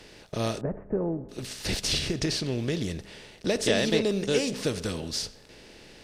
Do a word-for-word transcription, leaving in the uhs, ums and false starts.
Uh, that's still fifty additional million. Let's yeah, say even an the, eighth of those.